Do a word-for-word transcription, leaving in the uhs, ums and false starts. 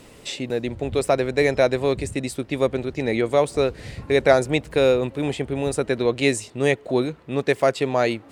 Și din punctul ăsta de vedere, într-adevăr, o chestie distructivă pentru tineri. Eu vreau să retransmit că, în primul și în primul rând, să te droghezi nu e cool, nu te face mai